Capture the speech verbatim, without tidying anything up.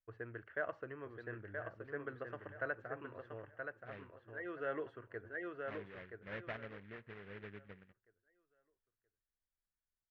وسيمبل كفايه اصلا يوم ابو سيمبل. لا ابو سيمبل ده سفر ثلاث ساعات من اسوان، ثلاث ساعات من ايوه اسوان، زيه زي الاقصر كده، زيه زي ايوه الاقصر ايوه، كده. ما هي فعلا الاقصر بعيده جدا من